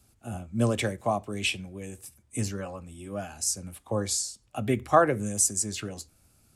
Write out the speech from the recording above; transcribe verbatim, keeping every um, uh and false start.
uh, military cooperation with Israel and the U S. And of course, a big part of this is Israel's